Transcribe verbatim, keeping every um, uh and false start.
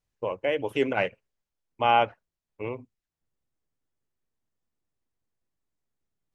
của cái bộ phim này mà. Ừ,